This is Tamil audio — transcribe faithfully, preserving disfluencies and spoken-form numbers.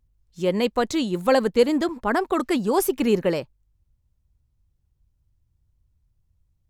என்னைப் பற்றி இவ்வளவு தெரிந்தும் பணம் கொடுக்க யோசிக்கிறீர்களே